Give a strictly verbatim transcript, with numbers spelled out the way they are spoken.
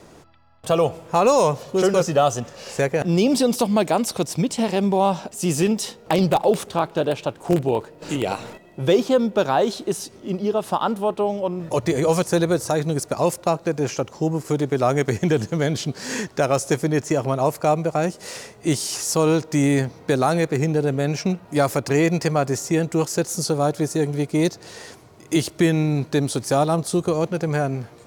Hallo. Hallo. Schön, Gott. dass Sie da sind. Sehr gerne. Nehmen Sie uns doch mal ganz kurz mit, Herr Rembor. Sie sind ein Beauftragter der Stadt Coburg. Ja. Welcher Bereich ist in Ihrer Verantwortung? Und die offizielle Bezeichnung ist Beauftragter der Stadt Coburg für die Belange behinderter Menschen. Daraus definiert sich auch mein Aufgabenbereich. Ich soll die Belange behinderter Menschen ja vertreten, thematisieren, durchsetzen, soweit wie es irgendwie geht. Ich bin dem Sozialamt zugeordnet, dem Herrn